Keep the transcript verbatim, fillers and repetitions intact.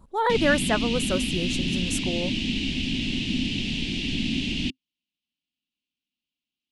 Why, there are several associations in the school.